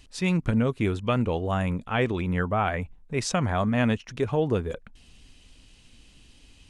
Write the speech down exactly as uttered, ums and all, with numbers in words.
Seeing Pinocchio's bundle lying idly nearby, they somehow managed to get hold of it.